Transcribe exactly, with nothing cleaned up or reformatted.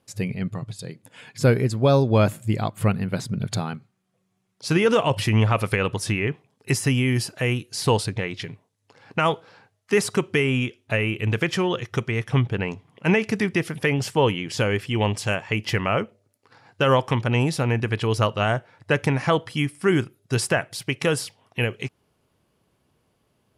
in property. So it's well worth the upfront investment of time. So the other option you have available to you is to use a sourcing agent. Now, this could be an individual, it could be a company, and they could do different things for you. So if you want a H M O, there are companies and individuals out there that can help you through the steps, because, you know, it